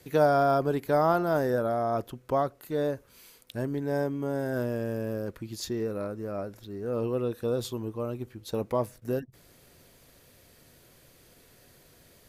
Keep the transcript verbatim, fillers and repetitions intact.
americana era Tupac, Eminem, e poi chi c'era di altri? Oh, guarda che adesso non mi ricordo neanche più, c'era Puff Daddy.